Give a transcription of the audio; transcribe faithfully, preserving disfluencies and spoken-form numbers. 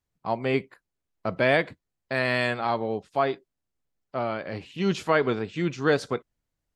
I'll make a bag and I will fight uh, a huge fight with a huge risk, but